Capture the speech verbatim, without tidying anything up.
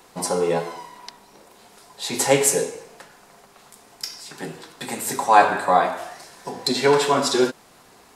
Talia. She takes it. She begins to quietly cry. Oh, did you hear what she wanted to do?